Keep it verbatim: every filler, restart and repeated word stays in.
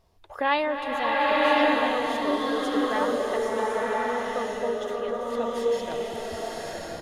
Prior to that, the ground has not proposed field subsystem.